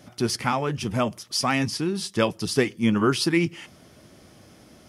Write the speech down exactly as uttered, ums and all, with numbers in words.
Baptist College of Health Sciences, Delta State University,